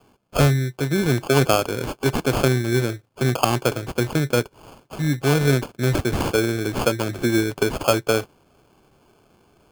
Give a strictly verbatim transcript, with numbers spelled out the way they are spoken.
Um, the reason for that is, it's the same reason, incompetence. They think that he wasn't necessarily someone who is this type of